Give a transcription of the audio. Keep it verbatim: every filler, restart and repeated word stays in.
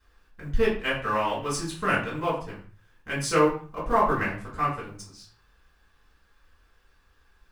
And Pitt, after all, was his friend and loved him, and so a proper man for confidences.